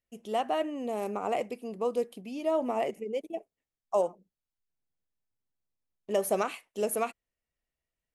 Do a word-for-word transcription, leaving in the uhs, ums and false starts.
لبن، معلقه بيكنج باودر كبيره، ومعلقه فانيليا. اه، لو سمحت لو سمحت.